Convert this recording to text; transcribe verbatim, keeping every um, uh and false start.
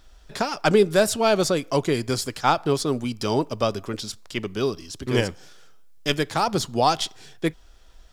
The cop. I mean, that's why I was like, okay, does the cop know something we don't about the Grinch's capabilities? Because yeah. if the cop is watching, the